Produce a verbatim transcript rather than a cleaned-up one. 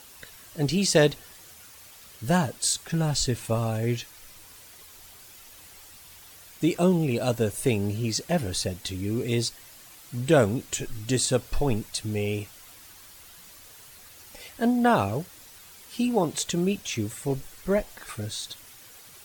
And he said, "That's classified." The only other thing he's ever said to you is, "Don't disappoint me." And now he wants to meet you for breakfast.